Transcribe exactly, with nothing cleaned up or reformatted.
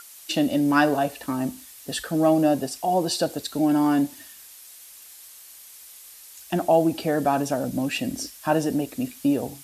in my lifetime, this corona, this all the stuff that's going on. And all we care about is our emotions. How does it make me feel?